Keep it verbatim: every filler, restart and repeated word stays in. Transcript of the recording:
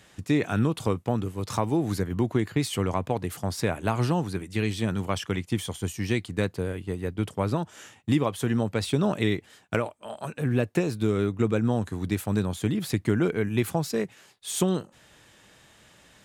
C'était un autre pan de vos travaux. Vous avez beaucoup écrit sur le rapport des Français à l'argent. Vous avez dirigé un ouvrage collectif sur ce sujet qui date euh, il y a deux trois ans. Livre absolument passionnant. Et alors, en, la thèse de, globalement que vous défendez dans ce livre, c'est que le, les Français sont